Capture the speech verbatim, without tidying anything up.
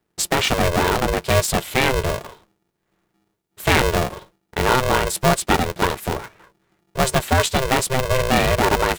especially well in the case of FanDuel. FanDuel, an online sports betting platform, was the first investment we made out of my